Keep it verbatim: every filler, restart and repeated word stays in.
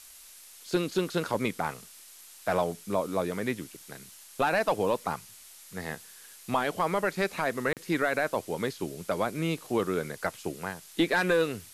ซึ่งซึ่งซึ่งเขามีตังค์แต่เราเราเรายังไม่ได้อยู่จุดนั้นรายได้ต่อหัวเราต่ำนะฮะหมายความว่าประเทศไทยเป็นประเทศที่รายได้ต่อหัวไม่สูงแต่ว่าหนี้ครัวเรือนเนี่ยกลับสูงมากอีกอันนึง